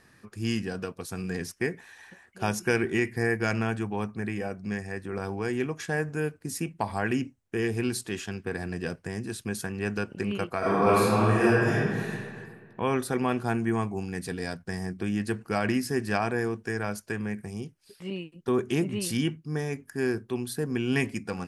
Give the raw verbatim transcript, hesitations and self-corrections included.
ही ज्यादा पसंद है इसके। खासकर एक है गाना जो बहुत मेरी याद में है जुड़ा हुआ है। ये लोग शायद किसी पहाड़ी पे, हिल स्टेशन पे रहने जाते हैं, जिसमें संजय दत्त इनका जी कारोबार संभालने जाते हैं और सलमान खान भी वहां घूमने चले जाते हैं। तो ये जब गाड़ी से जा रहे होते हैं रास्ते में कहीं, जी तो एक जी जीप में एक तुमसे मिलने की तमन्ना